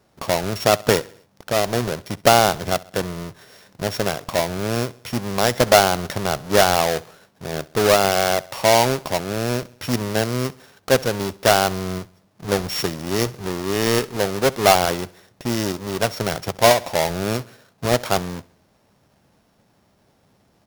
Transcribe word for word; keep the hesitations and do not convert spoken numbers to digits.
ของซาเตะก็ไม่เหมือนกีตาร์นะครับเป็นลักษณะของพินไม้กระดานขนาดยาวนะตัวท้องของพินนั้นก็จะมีการลงสีหรือลงลวดลายที่มีลักษณะเฉพาะของวัฒนธรรม